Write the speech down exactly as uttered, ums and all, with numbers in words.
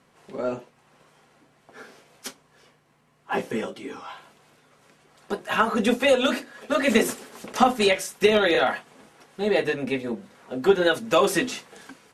Well, I failed you. But how could you fail? Look, look at this puffy exterior. Maybe I didn't give you a good enough dosage.